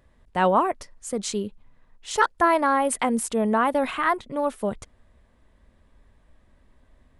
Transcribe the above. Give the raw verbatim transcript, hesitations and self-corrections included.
Thou art, said she. Shut thine eyes, and stir neither hand nor foot.